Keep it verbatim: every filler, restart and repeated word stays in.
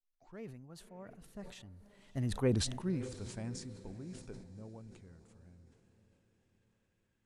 craving was for affection, and his greatest grief the fancied belief that no one cared for him.